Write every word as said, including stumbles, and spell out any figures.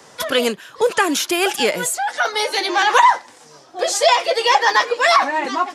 bringen und dann stehlt ihr es.